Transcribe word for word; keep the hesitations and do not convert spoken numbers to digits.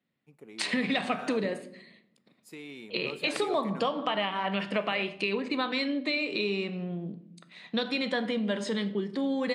Increíble. Y las facturas. Sí, eh, o sea, es un montón no. para nuestro país, que últimamente eh, no tiene tanta inversión en cultura.